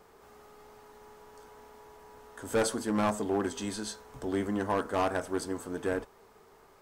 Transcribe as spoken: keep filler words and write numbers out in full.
Confess with your mouth the Lord is Jesus. Believe in your heart God hath risen him from the dead.